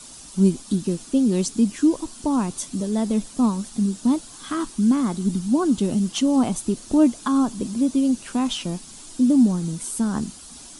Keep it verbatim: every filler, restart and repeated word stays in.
With eager fingers they drew apart the leather thongs and went half mad with wonder and joy as they poured out the glittering treasure in the morning sun.